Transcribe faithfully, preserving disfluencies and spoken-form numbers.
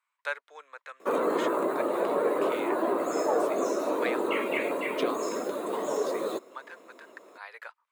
ꯇꯔꯄꯣꯟ ꯃꯇꯝꯗ ꯃꯌꯥꯝ ꯃꯊꯪ ꯃꯊꯪ ꯉꯥꯏꯔꯒ